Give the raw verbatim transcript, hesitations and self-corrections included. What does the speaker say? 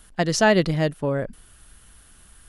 I decided to head for it.